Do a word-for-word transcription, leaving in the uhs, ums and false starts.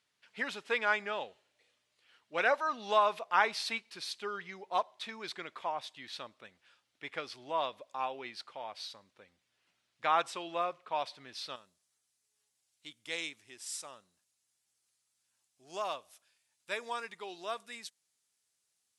Here's the thing I know. Whatever love I seek to stir you up to is going to cost you something, because love always costs something. God so loved, cost him his son. He gave his son. Love. They wanted to go love these